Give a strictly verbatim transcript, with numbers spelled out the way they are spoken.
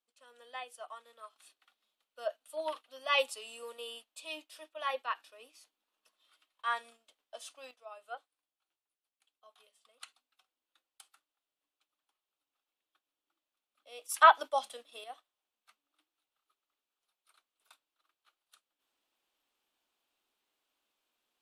turn the laser on and off. But for the laser you'll need two triple A batteries and a screwdriver, obviously. It's at the bottom here.